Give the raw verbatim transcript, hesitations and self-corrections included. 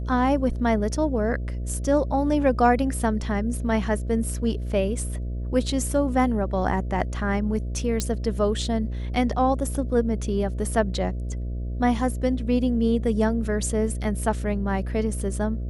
I, with my little work, still only regarding sometimes my husband's sweet face, which is so venerable at that time with tears of devotion and all the sublimity of the subject, my husband reading me the young verses and suffering my criticism,